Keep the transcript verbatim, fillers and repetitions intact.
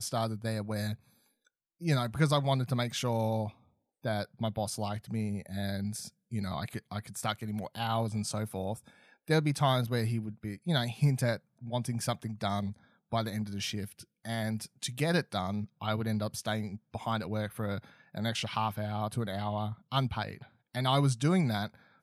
started there where, you know, because I wanted to make sure that my boss liked me and, you know, I could I could start getting more hours and so forth, there'll be times where he would be, you know, hint at wanting something done by the end of the shift. And to get it done, I would end up staying behind at work for a, an extra half hour to an hour unpaid. And I was doing that